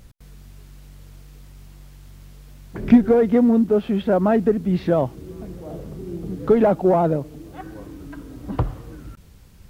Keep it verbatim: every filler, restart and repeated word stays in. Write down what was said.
Que coi que montou su samai per pisò. Coi la quadro.